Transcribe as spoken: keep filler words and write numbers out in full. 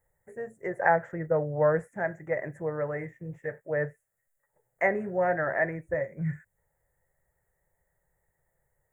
This is actually the worst time to get into a relationship with anyone or anything.